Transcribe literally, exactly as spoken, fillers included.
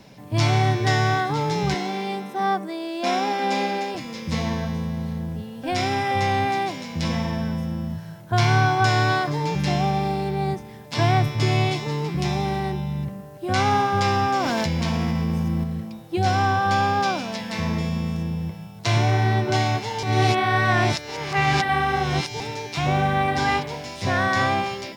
In the wings of the angels, the angels, oh, what a fate is resting in your hands, your hands. And when and when and when trying